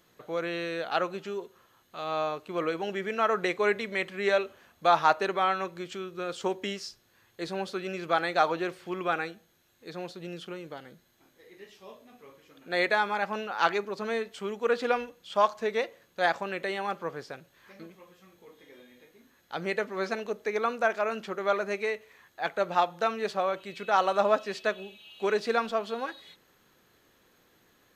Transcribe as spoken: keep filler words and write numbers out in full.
তারপরে আরও কিছু কী বলবো, এবং বিভিন্ন আরও ডেকোরেটিভ মেটেরিয়াল বা হাতের বানানো কিছু শোপিস, এই সমস্ত জিনিস বানাই, কাগজের ফুল বানাই, এই সমস্ত জিনিসগুলো আমি বানাই। না, এটা আমার এখন, আগে প্রথমে শুরু করেছিলাম শখ থেকে, তো এখন এটাই আমার প্রফেশন। আমি এটা প্রফেশন করতে গেলাম তার কারণ ছোটোবেলা থেকে একটা ভাবতাম যে সবাই কিছুটা আলাদা হওয়ার চেষ্টা করেছিলাম সবসময়,